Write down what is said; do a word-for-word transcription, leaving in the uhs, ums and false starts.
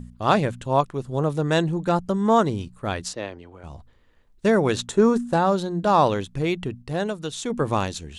"I have talked with one of the men who got the money," cried Samuel. "There was two thousand dollars paid to ten of the supervisors.